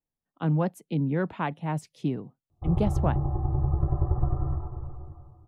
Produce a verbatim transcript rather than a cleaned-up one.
on what's in your podcast queue. And guess what?